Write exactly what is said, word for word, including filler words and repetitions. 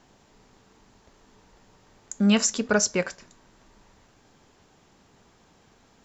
невский проспект